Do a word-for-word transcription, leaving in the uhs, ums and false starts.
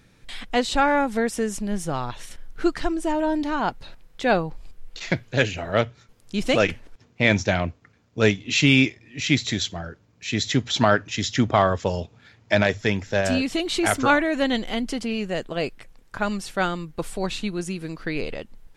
Azshara versus N'Zoth. Who comes out on top? Joe. Azshara. You think? Like, hands down. Like, she she's too smart. She's too smart. She's too powerful. And I think that... Do you think she's after... smarter than an entity that, like, comes from before she was even created?